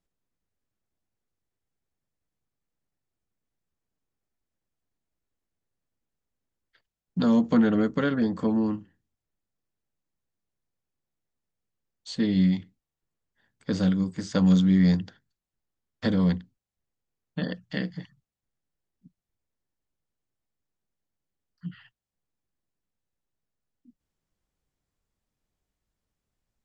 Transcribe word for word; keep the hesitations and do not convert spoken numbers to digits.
No, ponerme por el bien común. Sí, que es algo que estamos viviendo. Pero bueno. Eh, eh, eh.